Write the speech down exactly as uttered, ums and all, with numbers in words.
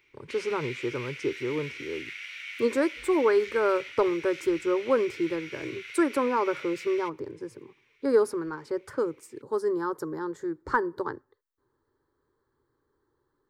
就是让你学怎么解决问题而已。你觉得作为一个懂得解决问题的人，最重要的核心要点是什么？又有什么哪些特质，或是你要怎么样去判断？